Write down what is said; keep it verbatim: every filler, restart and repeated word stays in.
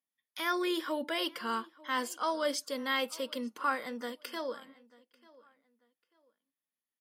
Ali Hobeika has always denied taking part in the killing.